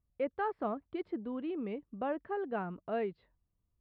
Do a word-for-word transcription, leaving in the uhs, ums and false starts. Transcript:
एतयसँ किछु दूरीमे बडखल गाम अछि।